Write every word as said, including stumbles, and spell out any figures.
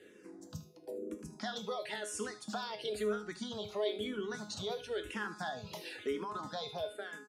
Kelly Brook has slipped back into her bikini for a new Lynx deodorant campaign. The model gave her fans